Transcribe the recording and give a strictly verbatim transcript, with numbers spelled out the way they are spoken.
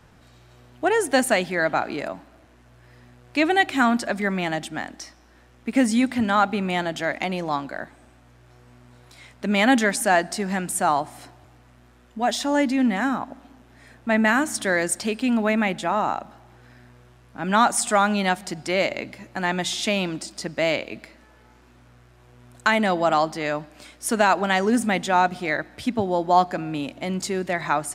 What is this I hear about you? Give an account of your management, because you cannot be manager any longer." The manager said to himself, "What shall I do now? My master is taking away my job. I'm not strong enough to dig, and I'm ashamed to beg. I know what I'll do, so that when I lose my job here, people will welcome me into their houses."